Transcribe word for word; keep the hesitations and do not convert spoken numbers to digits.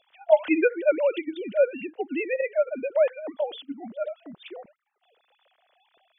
Auch hin und wieder Leute gesundheitliche Probleme hängen an der weiteren Ausübung seiner Funktion.